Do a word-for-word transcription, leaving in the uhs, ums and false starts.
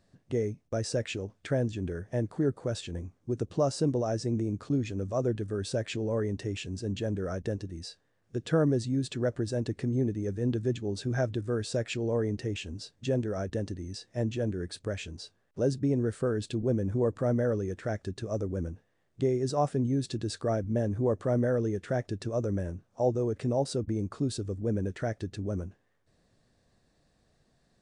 Gay, bisexual, transgender, and queer questioning, with the plus symbolizing the inclusion of other diverse sexual orientations and gender identities. The term is used to represent a community of individuals who have diverse sexual orientations, gender identities, and gender expressions. Lesbian refers to women who are primarily attracted to other women. Gay is often used to describe men who are primarily attracted to other men, although it can also be inclusive of women attracted to women.